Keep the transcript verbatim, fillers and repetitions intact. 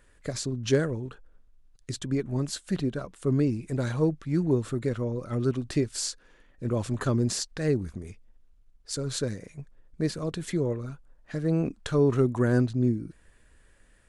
Castle Gerald is to be at once fitted up for me, and I hope you will forget all our little tiffs, and often come and stay with me." So saying, Miss Altifiorla, having told her grand news,